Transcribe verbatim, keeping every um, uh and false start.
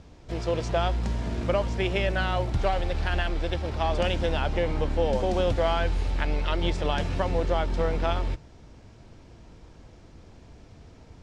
sort of stuff. But obviously here now, driving the Can-Am is a different car to anything that I've driven before. Four-wheel drive, and I'm used to like front-wheel drive touring car.